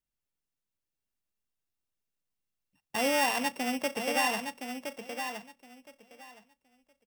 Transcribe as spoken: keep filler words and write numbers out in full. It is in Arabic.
ايوه انا كمان كنت كده على